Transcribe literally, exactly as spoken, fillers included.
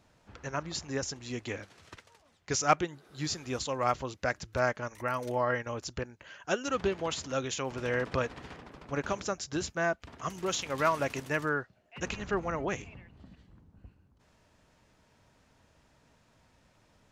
And I'm using the S M G again. Because I've been using the assault rifles back-to-back on ground war. You know, it's been a little bit more sluggish over there. But when it comes down to this map, I'm rushing around like it never, like it never went away.